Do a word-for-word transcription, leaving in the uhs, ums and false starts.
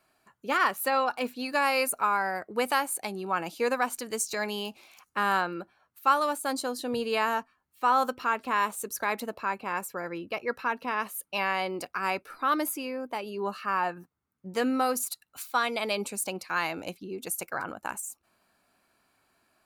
Yeah. So if you guys are with us and you want to hear the rest of this journey, um, follow us on social media, follow the podcast, subscribe to the podcast wherever you get your podcasts. And I promise you that you will have the most fun and interesting time if you just stick around with us.